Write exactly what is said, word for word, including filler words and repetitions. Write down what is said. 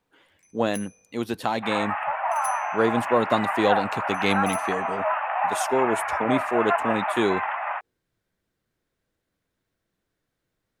when it was a tie game. Ravens brought it down the field and kicked a game-winning field goal. The score was twenty-four to twenty-two.